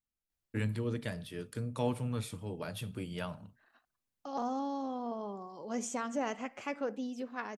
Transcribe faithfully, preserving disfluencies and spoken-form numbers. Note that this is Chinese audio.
人给我的感觉跟高中的时候完全不一样了。哦，我想起来，他开口第一句话